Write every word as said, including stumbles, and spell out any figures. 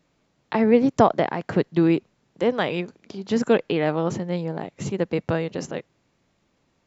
I really thought that I could do it then like you you just go to A-levels and then you like see the paper you just like